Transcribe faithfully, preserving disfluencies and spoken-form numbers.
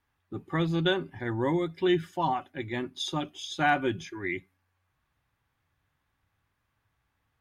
The President heroically fought against such savagery.